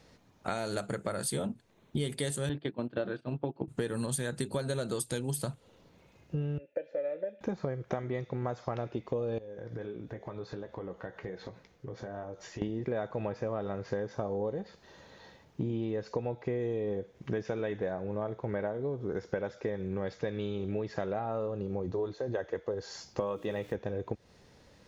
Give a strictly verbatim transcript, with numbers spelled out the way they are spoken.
a la preparación y el queso es el que contrarresta un poco, pero no sé a ti cuál de las dos te gusta. Mm, personalmente soy también como más fanático de, del- de cuando se le coloca queso. O sea, sí le da como ese balance de sabores y es como que esa es la idea. Uno al comer algo esperas que no esté ni muy salado ni muy dulce, ya que pues todo tiene que tener como